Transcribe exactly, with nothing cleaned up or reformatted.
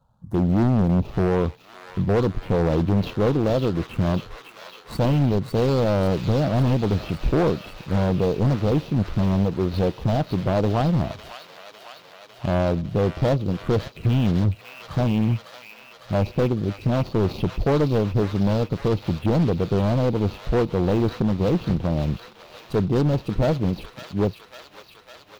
the union for the Border Patrol agents wrote a letter to Trump saying that they're, uh, they're unable to support uh, the immigration plan that was uh, crafted by the White House. Uh, the President, Chris King, King uh, stated the council is supportive of his America First agenda, but they're unable to support the latest immigration plan. So, dear Mister President, with